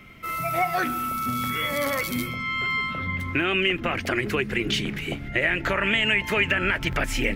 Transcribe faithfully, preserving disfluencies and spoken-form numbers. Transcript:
Non mi importano i tuoi principi, e ancor meno i tuoi dannati pazienti.